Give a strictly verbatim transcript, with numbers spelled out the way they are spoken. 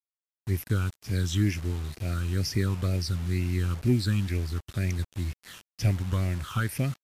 We've got, as usual, uh, Yossi Elbaz and the uh, Blues Angels are playing at the Tampa Bar in Haifa.